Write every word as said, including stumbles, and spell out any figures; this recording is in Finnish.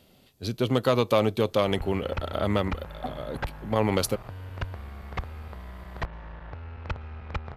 Ja sitten jos me katsotaan nyt jotain niin kuin M M maailmanmestaruutta,